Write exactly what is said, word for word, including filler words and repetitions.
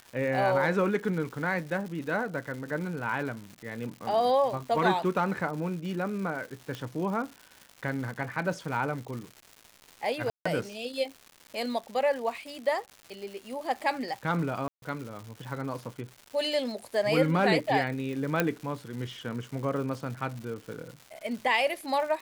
آآ أنا عايز آه. أقول لِك إن القناع الدهبي ده، ده كان مجنن العالم، يعني م آه، مقبرة طبعًا. توت عنخ آمون دي لمّا اكتشفوها كان كان حدث في العالم كله. كان أيوه، لإن حدث. هي هي المقبرة الوحيدة اللي لقيوها كاملة. كاملة آه، كاملة ما فيش حاجة ناقصة فيها. كل المقتنيات والملك بتاعتها يعني لملك مصري مش مش مجرد مثلًا حد في أنت عارف مرّة